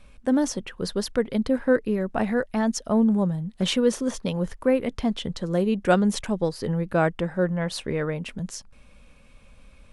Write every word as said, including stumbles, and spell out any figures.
The message was whispered into her ear by her aunt's own woman as she was listening with great attention to Lady Drummond's troubles in regard to her nursery arrangements.